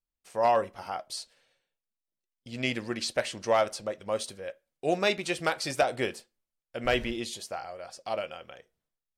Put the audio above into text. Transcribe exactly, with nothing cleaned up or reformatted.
Ferrari perhaps, you need a really special driver to make the most of it. Or maybe just Max is that good. And maybe it is just that, I don't know, mate.